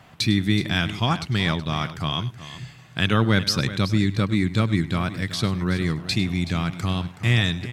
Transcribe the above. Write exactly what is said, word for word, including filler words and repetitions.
t v at hotmail dot com, and our website, w w w dot x zone radio t v dot com, and